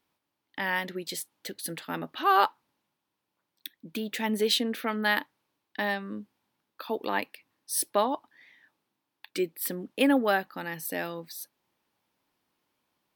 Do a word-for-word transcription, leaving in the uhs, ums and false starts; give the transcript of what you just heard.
and we just took some time apart, detransitioned from that um, cult-like spot, did some inner work on ourselves,